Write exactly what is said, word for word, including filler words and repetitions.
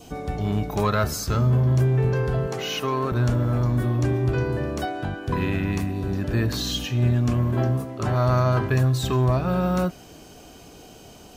Um coração chorando e destino abençoado.